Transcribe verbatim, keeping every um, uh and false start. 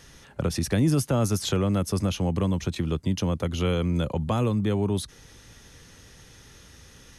rosyjska nie została zestrzelona, co z naszą obroną przeciwlotniczą, a także o balon białoruski.